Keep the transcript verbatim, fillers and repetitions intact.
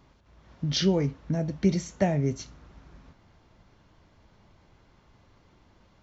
джой надо переставить